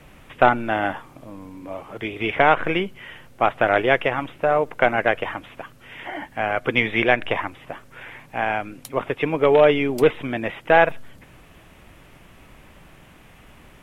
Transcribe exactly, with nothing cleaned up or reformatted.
ستان ریخه اخلي، په استرالیا کې هم شته او په کاناډا کې هم شته، په نیوزیلند کې هم شته. وخت چې موږ وایو ویسټمنسټر